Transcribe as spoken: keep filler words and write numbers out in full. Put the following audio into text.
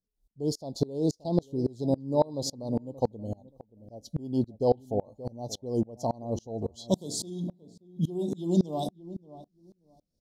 based on today's chemistry, there's an enormous amount of nickel demand that's we need to build for, and that's really what's on our shoulders. Okay, so you're in, you're in the right. You're in the right